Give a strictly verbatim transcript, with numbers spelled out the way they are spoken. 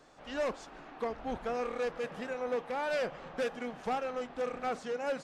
con busca de repetir en los locales, de triunfar en lo internacional.